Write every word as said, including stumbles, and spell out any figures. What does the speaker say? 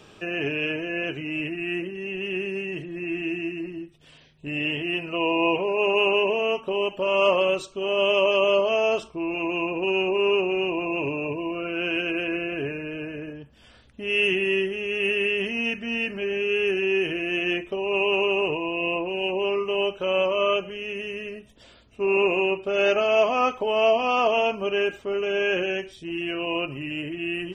In loco Pasquasque ibi me collocavit super aquam reflexionis